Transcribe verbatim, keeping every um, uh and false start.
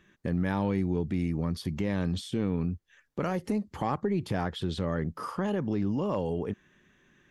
and Maui will be once again soon. But I think property taxes are incredibly low.